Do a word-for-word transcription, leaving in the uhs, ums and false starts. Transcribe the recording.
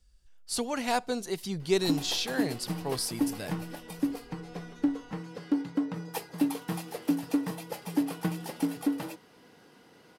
So what happens if you get insurance proceeds then?